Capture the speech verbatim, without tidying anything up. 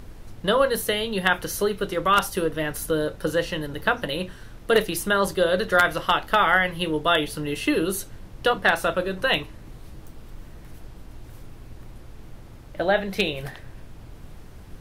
No one is saying you have to sleep with your boss to advance the position in the company, but if he smells good, drives a hot car, and he will buy you some new shoes, don't pass up a good thing. eleven.